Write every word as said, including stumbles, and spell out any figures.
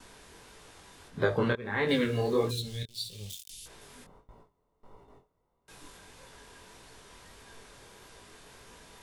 ده كنا بنعاني من الموضوع ده زمان الصراحة.